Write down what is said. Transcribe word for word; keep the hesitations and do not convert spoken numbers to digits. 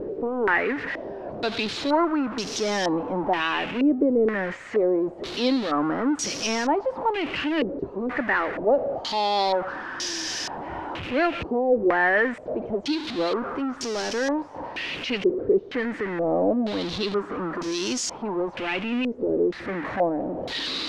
five. But before we begin in that, we have been in a series in Romans, and I just want to kind of talk about what Paul, where Paul was, because he wrote these letters to the Christians in Rome when he was in Greece. He was writing these letters from Corinth.